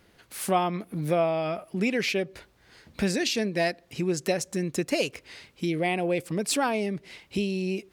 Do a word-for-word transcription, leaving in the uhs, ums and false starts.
from the leadership position that he was destined to take. He ran away from Mitzrayim. He